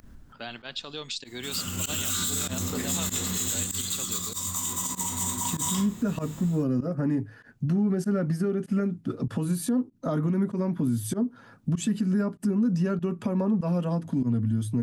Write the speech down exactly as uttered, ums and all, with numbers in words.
Yani ben çalıyorum işte, görüyorsun falan yaptırıyor. Hayatta devam ediyor. Gayet iyi çalıyordu. Kesinlikle haklı bu arada. Hani bu mesela bize öğretilen pozisyon ergonomik olan pozisyon. Bu şekilde yaptığında diğer dört parmağını daha rahat kullanabiliyorsun.